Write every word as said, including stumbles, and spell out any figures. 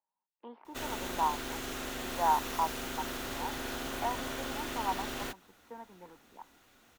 Il titolo dell'album, The Hot Machine, è un riferimento alla nostra concezione di melodia.